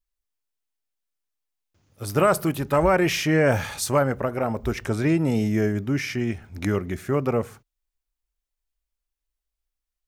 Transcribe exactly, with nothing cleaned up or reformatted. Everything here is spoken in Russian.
Здравствуйте, товарищи! С вами программа «Точка зрения» и ее ведущий Георгий Федоров.